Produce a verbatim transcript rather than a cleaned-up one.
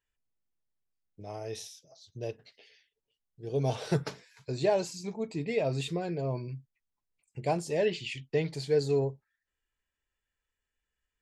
Nice, also nett, wie auch immer. Also ja, das ist eine gute Idee. Also ich meine, ähm, ganz ehrlich, ich denke, das wäre so,